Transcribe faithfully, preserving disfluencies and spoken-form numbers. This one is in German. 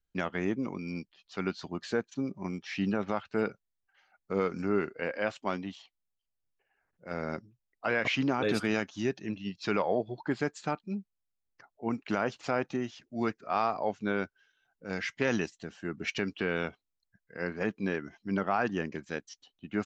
ja reden und die Zölle zurücksetzen. Und China sagte, äh, nö, äh, erstmal nicht. Äh, also China hatte Echt? reagiert, indem die Zölle auch hochgesetzt hatten und gleichzeitig U S A auf eine äh, Sperrliste für bestimmte äh, seltene Mineralien gesetzt. Die dürfen